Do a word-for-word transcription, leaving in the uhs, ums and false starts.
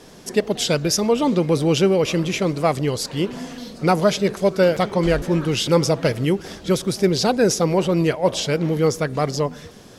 Wszystkie potrzeby samorządu, bo złożyły osiemdziesiąt dwa wnioski na właśnie kwotę taką, jak fundusz nam zapewnił. W związku z tym żaden samorząd nie odszedł, mówiąc tak bardzo